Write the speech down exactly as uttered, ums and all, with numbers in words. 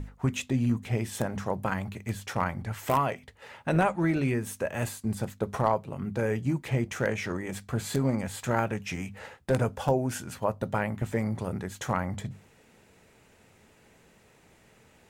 which the U K Central Bank is trying to fight. And that really is the essence of the problem. The U K Treasury is pursuing a strategy that opposes what the Bank of England is trying to do.